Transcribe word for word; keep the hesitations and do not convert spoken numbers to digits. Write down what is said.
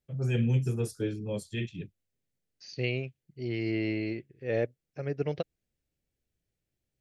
para fazer muitas das coisas do nosso dia a dia. Sim, e é, amedronta